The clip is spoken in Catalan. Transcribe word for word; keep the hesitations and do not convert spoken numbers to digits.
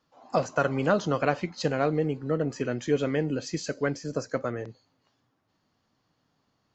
Els terminals no gràfics generalment ignoren silenciosament les sis seqüències d'escapament.